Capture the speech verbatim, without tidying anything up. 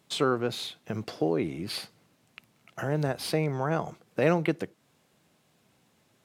service employees are in that same realm. They don't get the